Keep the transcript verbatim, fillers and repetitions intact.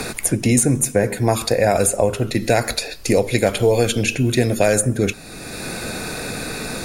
Zu diesem Zweck machte er als Autodidakt die obligatorischen Studienreisen durch